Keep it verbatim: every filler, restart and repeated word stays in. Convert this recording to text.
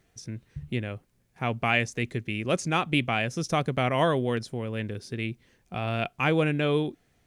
and, you know, how biased they could be. Let's not be biased. Let's talk about our awards for Orlando City. Uh, I want to know